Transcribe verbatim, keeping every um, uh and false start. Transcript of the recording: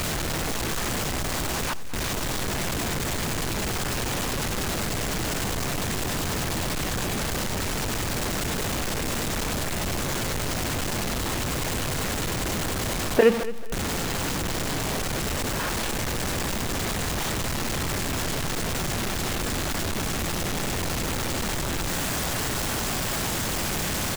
Pero, pero, pero.